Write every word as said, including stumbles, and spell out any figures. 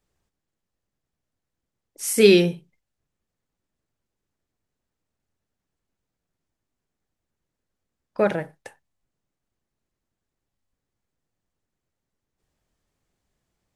Sí, correcto.